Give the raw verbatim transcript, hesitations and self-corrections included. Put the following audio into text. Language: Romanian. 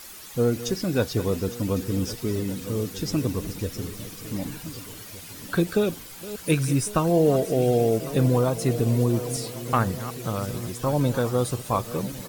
Ce senzație vă dați când vă întâlniți cu ei? Ce se întâmplă pe piața lui? Cred că exista o, o emulație de mulți ani. Existau oameni care vreau să facă